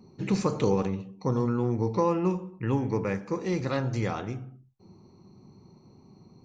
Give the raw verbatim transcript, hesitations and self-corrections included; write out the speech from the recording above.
Tuffatori, con un lungo collo, lungo becco e grandi ali.